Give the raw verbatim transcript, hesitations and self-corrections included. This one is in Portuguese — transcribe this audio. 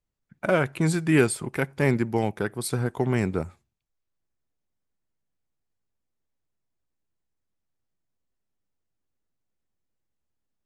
É, quinze dias. O que é que tem de bom? O que é que você recomenda?